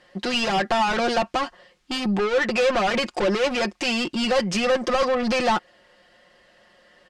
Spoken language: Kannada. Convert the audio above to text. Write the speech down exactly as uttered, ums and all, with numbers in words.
ಅಂತೂ ಈ ಆಟ ಆಡೋಲ್ಲಪ್ಪ. ಈ ಬೋರ್ಡ್ ಗೇಮ್ ಆಡಿದ ಕೊನೆ ವ್ಯಕ್ತಿ ಈಗ ಜೀವಂತವಾಗಿ ಉಳ್ದಿಲ್ಲ.